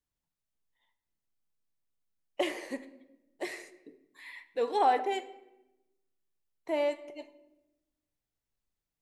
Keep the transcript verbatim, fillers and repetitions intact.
Đúng rồi, thế thế thế